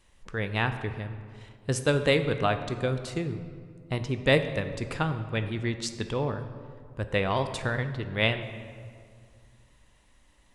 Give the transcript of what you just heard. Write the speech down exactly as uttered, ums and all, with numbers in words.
praying after him, as though they would like to go too, and he begged them to come when he reached the door, but they all turned and ran